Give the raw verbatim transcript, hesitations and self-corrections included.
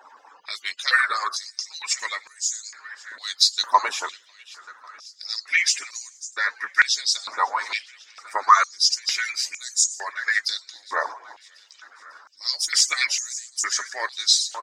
has been carried out in close collaboration with the Commission. And I'm pleased to note that preparations are underway for my administration's next coordinated program. My office stands ready to support this